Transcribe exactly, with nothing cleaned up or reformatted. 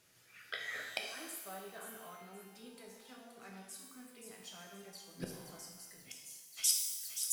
Die einstweilige Anordnung dient der Sicherung einer zukünftigen Entscheidung des Bundesverfassungsgerichts.